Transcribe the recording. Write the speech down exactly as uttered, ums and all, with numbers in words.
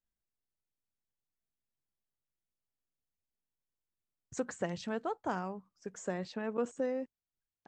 Succession é total. Succession é você.